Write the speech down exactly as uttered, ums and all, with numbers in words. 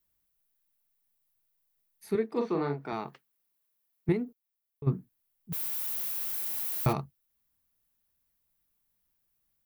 それこそなんか、メントが